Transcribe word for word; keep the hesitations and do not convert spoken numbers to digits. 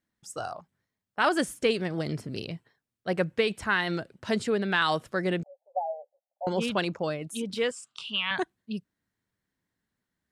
though. That was a statement win to me. Like a big time punch you in the mouth. We're going to be almost you, twenty points. You just can't. You